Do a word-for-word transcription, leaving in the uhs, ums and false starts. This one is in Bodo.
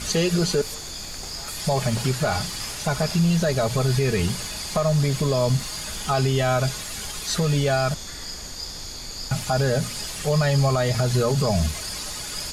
Saya mau dan kifra sakatini जायगाफोर जेरै पारम्बिकुलम, आलियार, शोलियार आरो अनायमलाई हाजोआव दं।